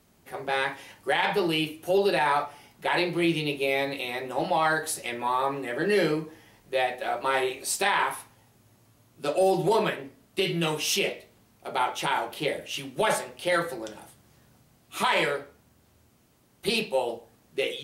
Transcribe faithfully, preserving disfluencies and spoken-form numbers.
Come back, grabbed the leaf, pulled it out, got him breathing again, and no marks, and Mom never knew that uh, my staff, the old woman, didn't know shit about child care. She wasn't careful enough. Hire people that